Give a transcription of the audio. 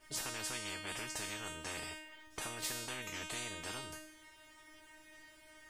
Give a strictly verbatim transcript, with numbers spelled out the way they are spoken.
산에서 예배를 드리는데 당신들 유대인들은